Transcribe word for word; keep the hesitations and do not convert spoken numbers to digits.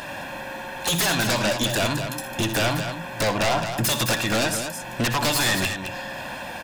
Itemy, dobra, item. Item, dobra. I co to takiego jest? Nie pokazuje mi.